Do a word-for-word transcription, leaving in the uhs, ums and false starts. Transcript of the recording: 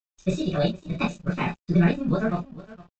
Specifically, the text refers to the maritime water body.